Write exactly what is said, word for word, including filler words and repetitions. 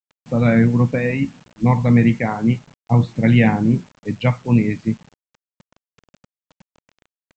tra europei, nordamericani, australiani e giapponesi.